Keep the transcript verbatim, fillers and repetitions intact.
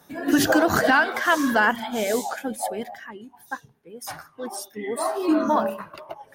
Pwysgorwch camfa rhew croeswyr caib ffabris clustdlws hiwmor.